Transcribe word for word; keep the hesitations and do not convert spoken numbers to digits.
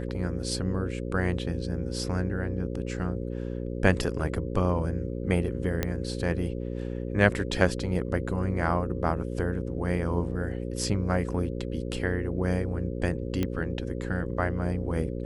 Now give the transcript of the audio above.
reflecting on the submerged branches and the slender end of the trunk, bent it like a bow and made it very unsteady. And after testing it by going out about a third of the way over, it seemed likely to be carried away when bent deeper into the current by my weight.